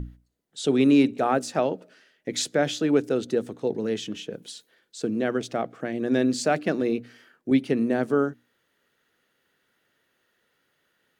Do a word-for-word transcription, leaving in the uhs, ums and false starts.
So we need God's help, especially with those difficult relationships. So never stop praying. And then secondly, we can never